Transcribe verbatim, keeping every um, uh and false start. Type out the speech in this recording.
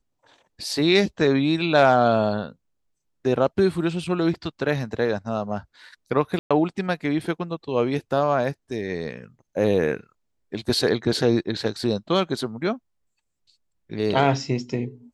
Sí, este, vi la de Rápido y Furioso, solo he visto tres entregas nada más. Creo que la última que vi fue cuando todavía estaba este, eh, el que se, el que se, el se accidentó, el que se murió. Eh, Ah, sí, este.